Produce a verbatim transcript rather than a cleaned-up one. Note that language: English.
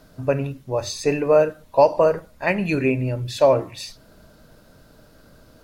Company was silver, copper and uranium salts.